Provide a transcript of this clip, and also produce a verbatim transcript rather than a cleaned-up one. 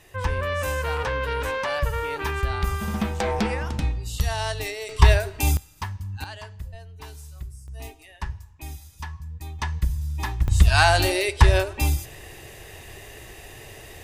Kärleken